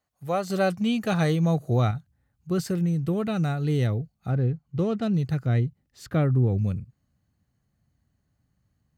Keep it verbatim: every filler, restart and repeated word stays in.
वाजरातनि गाहाय मावख'आ बोसोरनि द' दानआ लेहआव आरो द' दाननि थाखाय स्कार्दुआवमोन।